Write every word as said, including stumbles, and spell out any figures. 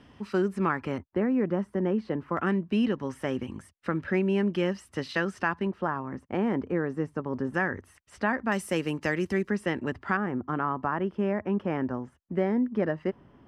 Foods Market. They're your destination for unbeatable savings. From premium gifts to show-stopping flowers and irresistible desserts. Start by saving thirty-three percent with Prime on all body care and candles. Then get a fifty